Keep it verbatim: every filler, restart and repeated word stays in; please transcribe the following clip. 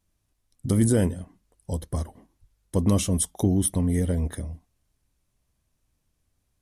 Do widzenia — odparł, podnosząc ku ustom jej rękę.